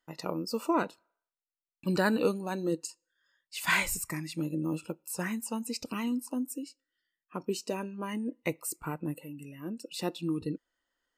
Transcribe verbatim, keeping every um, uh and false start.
weiter und so fort. Und dann irgendwann mit, ich weiß es gar nicht mehr genau, ich glaube zweiundzwanzig, dreiundzwanzig, habe ich dann meinen Ex-Partner kennengelernt. Ich hatte nur den